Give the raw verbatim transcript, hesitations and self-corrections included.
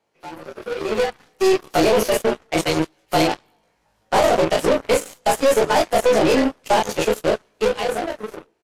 Verjährungsfristen entsprechend verlängert. Weiterer Punkt dazu ist, dass wir, sobald das Unternehmen staatlich geschützt wird, in eine Sonderprüfung